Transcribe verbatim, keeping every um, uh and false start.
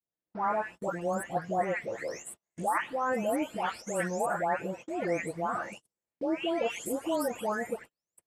products that work as butter flavors. That's why many snacks care more about interior design. Thinking it's equally important to